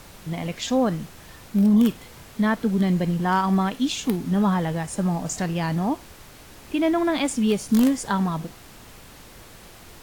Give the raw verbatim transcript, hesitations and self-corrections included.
na eleksyon. Ngunit, natugunan ba nila ang mga issue na mahalaga sa mga Australiano? Tinanong ng S B S News ang mga